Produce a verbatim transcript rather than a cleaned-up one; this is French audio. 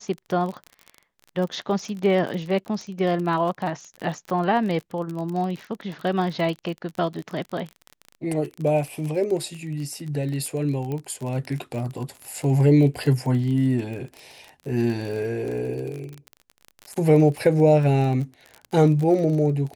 septembre. Donc, je considère, je vais considérer le Maroc à, ce- à ce temps-là, mais pour le moment, il faut que je- vraiment j'aille quelque part de très près. Oui, bah, faut vraiment, si tu décides d'aller soit au Maroc, soit quelque part d'autre, faut vraiment prévoir, euh, euh, faut vraiment prévoir un, un bon moment de